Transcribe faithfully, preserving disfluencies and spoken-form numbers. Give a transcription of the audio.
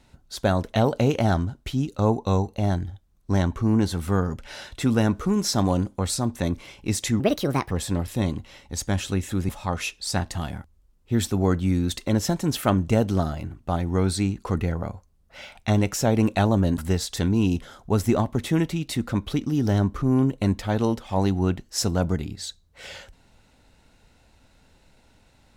spelled L A M P O O N. Lampoon is a verb. To lampoon someone or something is to ridicule that person or thing, especially through the harsh satire. Here's the word used in a sentence from Deadline by Rosie Cordero. An exciting element of this to me was the opportunity to completely lampoon entitled Hollywood celebrities.